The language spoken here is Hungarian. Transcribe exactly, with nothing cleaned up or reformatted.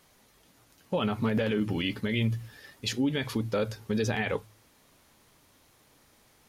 Holnap majd előbújik megint, és úgy megfuttat, hogy az árok